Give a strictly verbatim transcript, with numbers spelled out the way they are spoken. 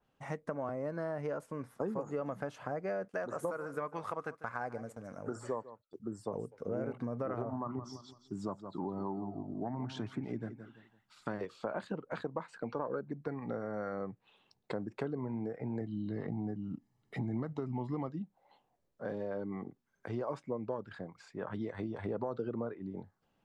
حته معينه هي اصلا ايوه فاضيه ما فيهاش حاجه، تلاقيها اتاثرت زي بالظبط ما تكون خبطت في حاجه مثلا، او بالظبط او بالظبط و- اتغيرت مدارها. وهم مش بالظبط و- وهم مش شايفين ايه ده. ف- فاخر اخر بحث كان طلع قريب جدا، آه، كان بيتكلم ان ان ال ان ال ان الماده المظلمه دي، آم، هي اصلا بعد خامس، هي هي هي هي بعد غير مرئي لينا.